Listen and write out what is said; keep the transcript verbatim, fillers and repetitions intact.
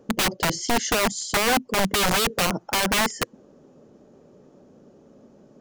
comporte six chansons composées par Harris